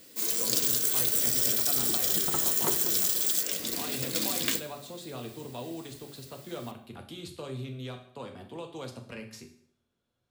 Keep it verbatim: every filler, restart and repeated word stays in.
käsitellä tämän päivän tapahtumia. Aiheemme vaihtelevat sosiaaliturvauudistuksesta työmarkkinakiistoihin ja toimeentulotuesta Brexit.